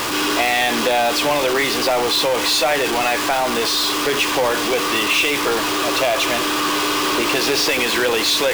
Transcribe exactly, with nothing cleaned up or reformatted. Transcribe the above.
And uh, it's one of the reasons I was so excited when I found this Bridgeport with the shaper attachment, because this thing is really slick.